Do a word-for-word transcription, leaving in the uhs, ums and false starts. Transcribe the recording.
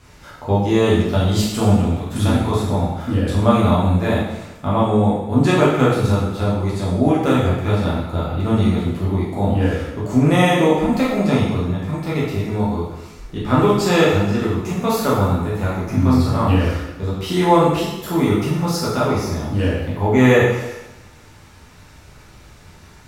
거기에 일단 이십조 원 정도 투자할 것으로 예. 전망이 나오는데 아마 뭐 언제 발표할지 잘, 잘 모르겠지만 오월달에 발표하지 않을까 이런 얘기가 좀 돌고 있고 예. 국내에도 평택 공장이 있거든요. 평택에 대규모 그 이 반도체 단지를 캠퍼스라고 하는데 대학교 캠퍼스처럼 예. 그래서 피원, 피투 이 캠퍼스가 따로 있어요. 예. 거기에